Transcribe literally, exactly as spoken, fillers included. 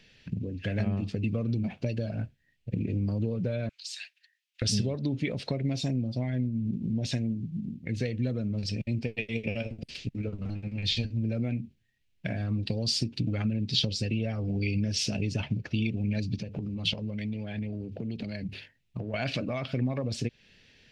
والكلام دي، اه فدي برضو محتاجة الموضوع ده. بس مم. برضو في افكار مثلا مطاعم مثلا زي بلبن مثلا، انت ايه رايك في بلبن؟ انا شايف بلبن آه، متوسط وبيعمل انتشار سريع والناس عليه زحمه كتير والناس بتاكل ما شاء الله منه يعني، وكله تمام. هو قفل اه اخر مره بس